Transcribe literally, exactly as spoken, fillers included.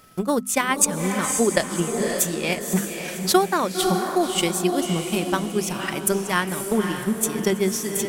能够加强脑部的连结。说到重复学习为什么可以帮助小孩增加脑部连结这件事情，